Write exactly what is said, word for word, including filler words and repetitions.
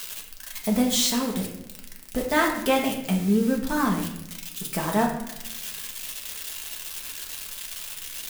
and then shouted, but not getting any reply. He got up